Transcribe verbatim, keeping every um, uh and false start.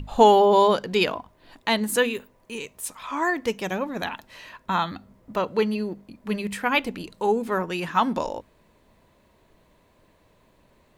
whole deal. And so you, it's hard to get over that. Um, but when you when you try to be overly humble,